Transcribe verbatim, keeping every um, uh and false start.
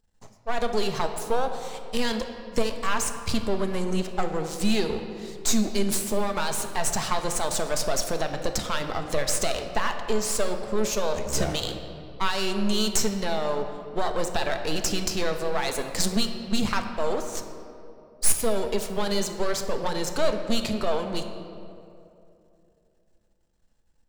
incredibly helpful, and they ask people when they leave a review to inform us as to how the cell service was for them at the time of their stay. That is so crucial exactly. to me. I need to know what was better, A T and T or Verizon, because we, we have both. So if one is worse but one is good, we can go and we